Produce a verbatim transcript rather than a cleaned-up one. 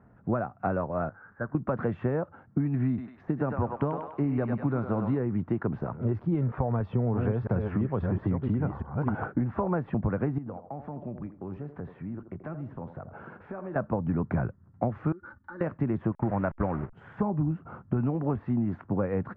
Voilà, alors euh, ça coûte pas très cher, une vie c'est important et il y a beaucoup d'incendies à éviter comme ça. Est-ce qu'il y a une formation au geste à suivre? Est-ce que c'est utile? Une formation pour les résidents, enfants compris, au geste à suivre est indispensable. Fermez la porte du local en feu, alertez les secours en appelant le cent douze, de nombreux sinistres pourraient être